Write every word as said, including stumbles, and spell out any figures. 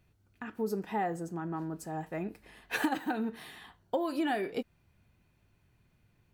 apples and pears, as my mum would say, I think. um, or, you know, if